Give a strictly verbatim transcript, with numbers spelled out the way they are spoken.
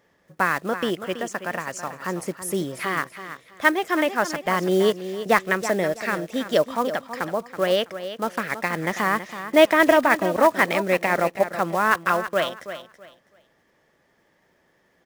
บาทเมื่อปีคริสตศักราช สองพันสิบสี่ ค่ะทำให้คำในข่าวสัปดาห์นี้อยากนำเสนอคำที่เกี่ยวข้องกับคำว่า break มาฝากกันนะคะในการระบาดของโรคหัดในอเมริกาเราพบคำว่า outbreak